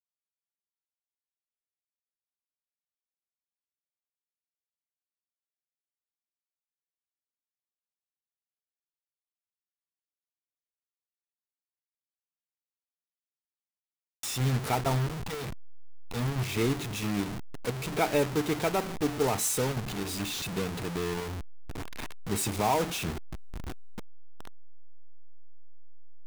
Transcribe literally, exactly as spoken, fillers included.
Sim, cada um tem, tem um jeito de. É porque, ca- é porque cada população que existe dentro do, desse vault